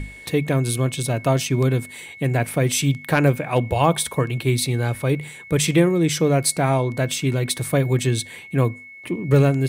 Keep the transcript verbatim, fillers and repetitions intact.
takedowns as much as I thought she would have in that fight. She kind of outboxed Courtney Casey in that fight, but she didn't really show that style that she likes to fight, which is, you know, relentless